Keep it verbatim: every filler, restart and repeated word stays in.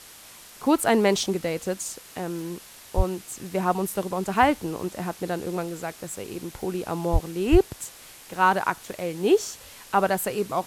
kurz einen Menschen gedatet ähm, und wir haben uns darüber unterhalten und er hat mir dann irgendwann gesagt, dass er eben Polyamor lebt, gerade aktuell nicht, aber dass er eben auch